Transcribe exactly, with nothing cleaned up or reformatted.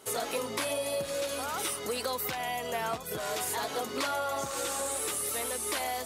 Sucking dick, we gon' find out. Plus out the blow, spin the past.